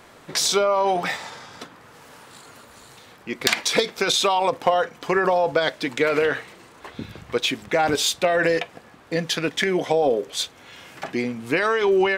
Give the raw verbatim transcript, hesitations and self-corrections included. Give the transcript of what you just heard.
So you can take this all apart and put it all back together, but you've got to start it into the two holes, being very aware